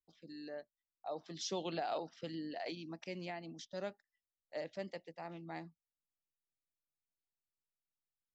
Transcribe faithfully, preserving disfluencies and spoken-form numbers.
في ال- او في الشغل او في ال- اي مكان يعني مشترك، آه، فانت بتتعامل معاهم.